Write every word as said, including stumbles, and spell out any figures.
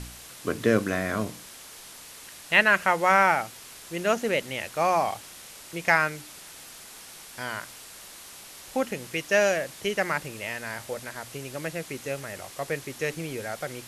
เหมือนเดิมแล้วแนะนำครับว่า Windows สิบเอ็ดเนี่ยก็มีการอ่าพูดถึงฟีเจอร์ที่จะมาถึงในอนาคตนะครับจริงๆก็ไม่ใช่ฟีเจอร์ใหม่หรอกก็เป็นฟีเจอร์ที่มีอยู่แล้วแต่มี